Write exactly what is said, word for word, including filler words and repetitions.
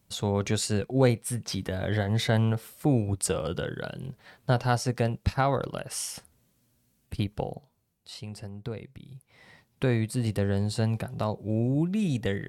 说就是为自己的人生负责的人，那它是跟 powerless people 形成对比，对于自己的人生感到无力的人